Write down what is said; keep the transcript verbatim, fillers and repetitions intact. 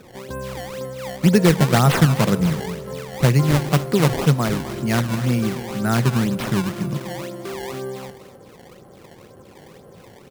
ഇത് കേട്ട ദാസൻ പറഞ്ഞു, കഴിഞ്ഞ പത്തു വർഷമായി ഞാൻ നിന്നെയും നാടിനെയും സേവിക്കുന്നു.